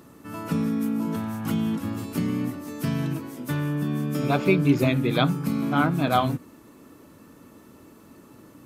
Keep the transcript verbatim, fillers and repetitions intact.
graphic design দিলাম, turn around